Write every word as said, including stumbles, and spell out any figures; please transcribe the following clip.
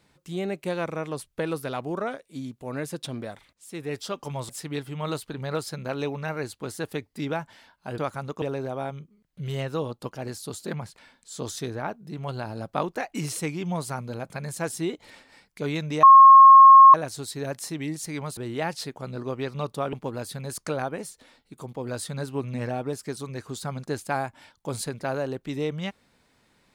tiene que agarrar los pelos de la burra y ponerse a chambear. Sí, de hecho, como Civil fuimos los primeros en darle una respuesta efectiva, al trabajando con ella le daba miedo tocar estos temas. Sociedad, dimos la, la pauta y seguimos dándola. Tan es así que hoy en día la sociedad civil seguimos V I H cuando el gobierno todavía con poblaciones claves y con poblaciones vulnerables, que es donde justamente está concentrada la epidemia.